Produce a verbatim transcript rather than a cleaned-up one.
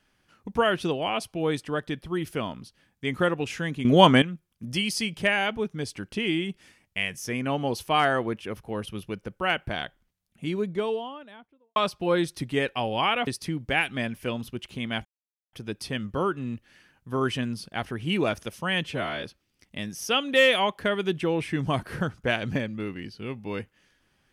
who prior to The Lost Boys directed three films: The Incredible Shrinking Woman, D C Cab with Mister T, and Saint Elmo's Fire, which of course was with the Brat Pack. He would go on after The Lost Boys to get a lot of his two Batman films, which came after the Tim Burton versions after he left the franchise. And someday I'll cover the Joel Schumacher Batman movies. Oh boy.